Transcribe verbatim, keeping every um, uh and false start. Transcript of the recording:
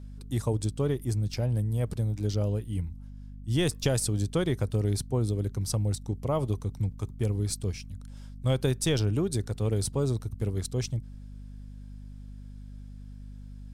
их аудитория изначально не принадлежала им. Есть часть аудитории, которые использовали «Комсомольскую правду» как, ну, как первоисточник. Но это те же люди, которые используют как первоисточник